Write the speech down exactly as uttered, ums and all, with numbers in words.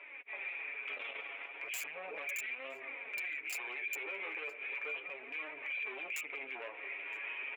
Почему Афина? Ты, Джой, всегда говорят, с каждым днем все лучше, как дела?